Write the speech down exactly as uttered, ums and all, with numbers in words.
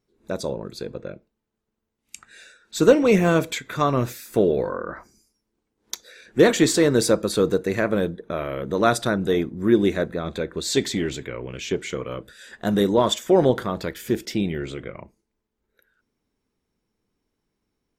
That's all I wanted to say about that. So then we have Turkana four. They actually say in this episode that they haven't had, uh, the last time they really had contact was six years ago when a ship showed up, and they lost formal contact fifteen years ago.